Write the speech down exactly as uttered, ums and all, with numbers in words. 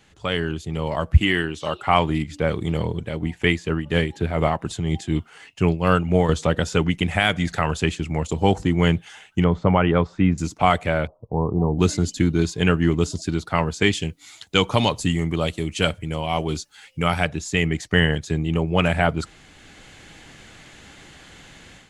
players, you know, our peers, our colleagues that, you know, that we face every day, to have the opportunity to, to learn more. It's like I said, we can have these conversations more. So hopefully when, you know, somebody else sees this podcast or, you know, listens to this interview or listens to this conversation, they'll come up to you and be like, yo, Jeff, you know, I was, you know, I had the same experience, and, you know, want to have this